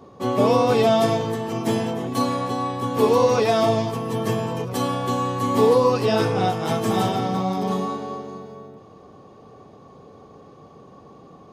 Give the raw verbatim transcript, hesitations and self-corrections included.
Oh yeah, oh yeah, oh yeah.